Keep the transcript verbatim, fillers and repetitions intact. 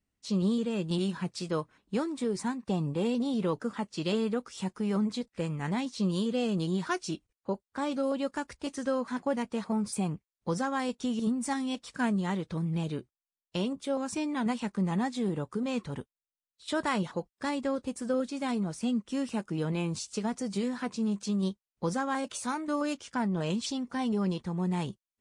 にせんにじゅうはち 度 よんじゅうさんてんゼロにろくはちゼロろくいちよんゼロてんなないちにせんにじゅうはち北海道旅客鉄道函館本線小沢駅銀山駅間にあるトンネル。延長はせんななひゃくななじゅうろくメートル。初代北海道鉄道時代のせんきゅうひゃくよねんしちがつじゅうはちにちに小沢駅参道駅間の延伸開業に伴い